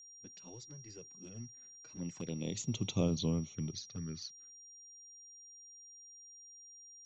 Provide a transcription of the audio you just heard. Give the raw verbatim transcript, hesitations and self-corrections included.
Mit tausenden dieser Brillen kann man vor der nächsten totalen Säulenfinsternis